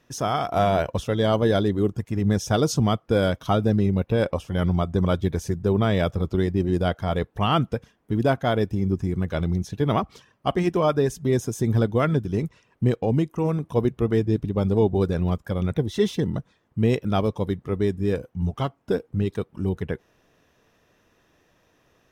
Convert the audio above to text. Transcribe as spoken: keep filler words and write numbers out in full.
ඔස්ට්‍රේලියාව යළි විවෘත කිරීමේ සැලසුමත් කල් දැමීමට ඔස්ට්‍රේලියානු මධ්‍යම රජයට සිද්ධ වුණා. ඒ අතරතුරේදී විවිධාකාරයේ ප්‍රාන්ත විවිධාකාරයේ තීන්දුව తీරන ගනිමින් සිටිනවා. අපි හිතුවා ද එස් බී එස් සිංහල ගුවන්විදුලියෙන් මේ ඔමික්‍රෝන් කොවිඩ් ප්‍රභේදය පිළිබඳව ඔබ දැනුවත් කරන්නට, විශේෂයෙන්ම මේ නව කොවිඩ් ප්‍රභේදය මොකක්ද, මේක ලෝකෙට